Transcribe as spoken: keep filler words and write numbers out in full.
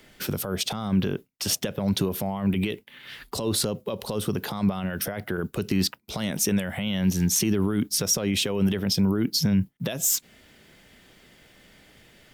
for the first time to to step onto a farm, to get close up up close with a combine or a tractor, put these plants in their hands and see the roots. I saw you showing the difference in roots, and that's